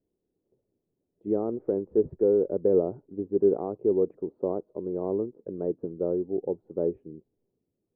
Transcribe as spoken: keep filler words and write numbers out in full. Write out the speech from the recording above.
Gianfrancesco Abela visited archaeological sites on the islands and made some valuable observations.